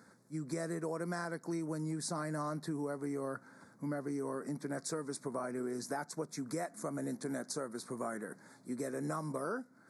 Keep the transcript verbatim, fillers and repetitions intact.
You get it automatically when you sign on to whoever your, whomever your internet service provider is. That's what you get from an internet service provider. You get a number,